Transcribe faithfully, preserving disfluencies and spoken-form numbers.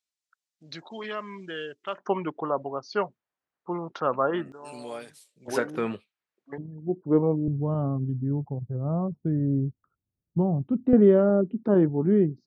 Du coup, il y a même des plateformes de collaboration pour le travail Mmh, dont ouais, oui, exactement. oui, vous pouvez même vous voir en vidéoconférence et bon, tout est là, tout a évolué.